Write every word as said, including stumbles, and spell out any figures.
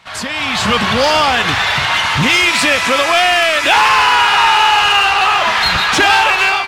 Tease with one. Heaves it for the win. Oh!